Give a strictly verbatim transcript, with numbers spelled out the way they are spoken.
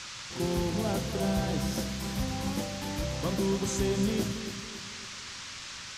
Corro atrás quando você me